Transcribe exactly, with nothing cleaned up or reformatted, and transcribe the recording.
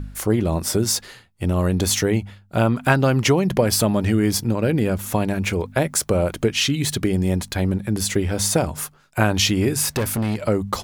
freelancers in our industry, um, and I'm joined by someone who is not only a financial expert, but she used to be in the entertainment industry herself, and she is Stephanie O'Connor.